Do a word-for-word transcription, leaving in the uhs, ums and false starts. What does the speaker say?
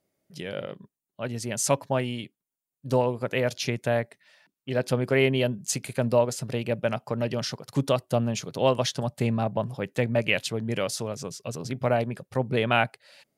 hogy az ilyen szakmai dolgokat értsétek, illetve amikor én ilyen cikkeken dolgoztam régebben, akkor nagyon sokat kutattam, nagyon sokat olvastam a témában, hogy te megértsd, hogy miről szól az az, az, az iparág, mik a problémák,